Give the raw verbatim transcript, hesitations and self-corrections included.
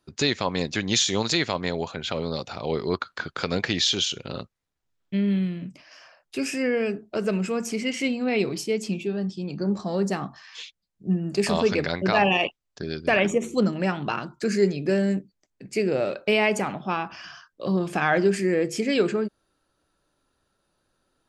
这方面，就你使用的这方面，我很少用到它，我我可可能可以试试啊。嗯，就是呃，怎么说？其实是因为有一些情绪问题，你跟朋友讲，嗯，就是啊，会给朋很尴尬。友带来对对对。带来一些负能量吧。就是你跟这个 A I 讲的话，呃，反而就是其实有时候